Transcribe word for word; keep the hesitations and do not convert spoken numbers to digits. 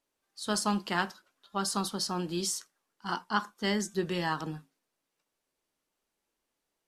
soixante-quatre, trois cent soixante-dix à Arthez-de-Béarn